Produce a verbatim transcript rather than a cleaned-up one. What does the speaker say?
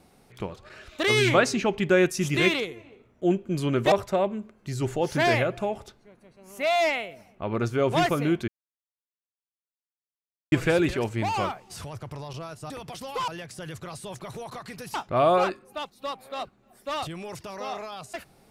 Dort. Also ich weiß nicht, ob die da jetzt hier direkt unten so eine Wacht haben, die sofort hinterher taucht. Aber das wäre auf jeden Fall nötig. Gefährlich auf jeden Fall. Da.